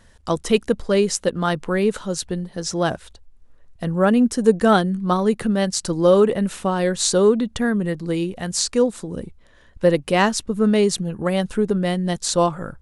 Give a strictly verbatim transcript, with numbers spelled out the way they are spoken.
I'll take the place that my brave husband has left." And running to the gun, Molly commenced to load and fire so determinedly and skillfully that a gasp of amazement ran through the men that saw her.